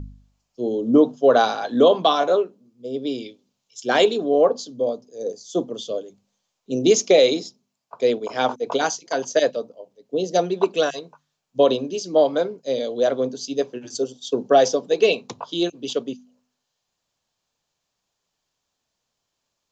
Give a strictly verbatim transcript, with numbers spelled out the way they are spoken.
to look for a long barrel, maybe slightly worse, but uh, super solid. In this case, okay, we have the classical set of, of the Queen's Gambit decline, but in this moment, uh, we are going to see the first su surprise of the game. Here, Bishop B four.